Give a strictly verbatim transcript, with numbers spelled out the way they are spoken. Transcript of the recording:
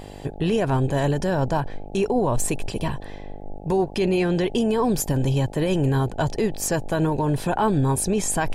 levande eller döda, är oavsiktliga. Boken är under inga omständigheter ägnad att utsätta någon för annans missaktning